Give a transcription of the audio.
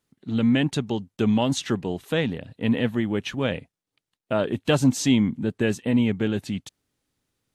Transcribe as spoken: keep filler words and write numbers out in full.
lamentable, demonstrable failure in every which way. Uh, it doesn't seem that there's any ability to